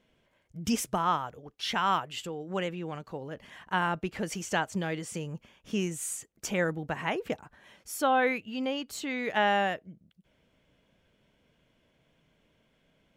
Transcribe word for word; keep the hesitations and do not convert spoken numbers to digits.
disbarred or charged or whatever you want to call it, uh, because he starts noticing his terrible behaviour. So you need to... Uh,